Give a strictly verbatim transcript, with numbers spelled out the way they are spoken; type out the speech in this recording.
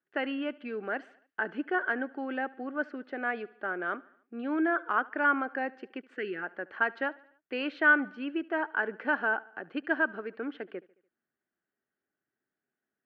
स्तरीय ट्यूमर्स् अधिक अनुकूल पूर्वसूचनायुक्तानां न्यून आक्रामक चिकित्सया तथा च तेषां जीवित अर्घः अधिकः भवितुं शक्यते।